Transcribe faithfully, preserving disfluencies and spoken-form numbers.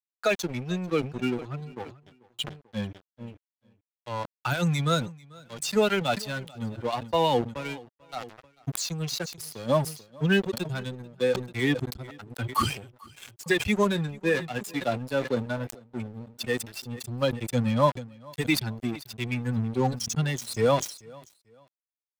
색깔 좀 있는 걸 고르려고 하는 거 같아요. 네. 어, 아영님은 어, 칠월을 맞이한 기념으로 아빠와 오빠를 따라 복싱을 시작했어요. 오늘부터 다녔는데 내일부터는 안 갈 거예요. 진짜 피곤했는데 아직 안 자고 엔나나 듣고 있는 제 자신이 정말 대견해요. 테디 잔디 재미있는 운동 추천해 주세요.